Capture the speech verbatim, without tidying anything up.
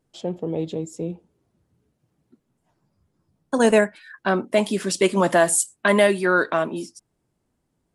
From A J C. Hello there. Um, thank you for speaking with us. I know you're um, you